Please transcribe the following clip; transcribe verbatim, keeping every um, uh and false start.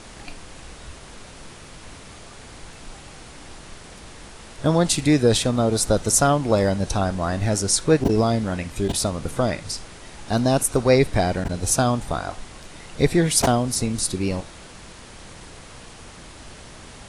And once you do this, you'll notice that the sound layer on the timeline has a squiggly line running through some of the frames, and that's the wave pattern of the sound file. If your sound seems to be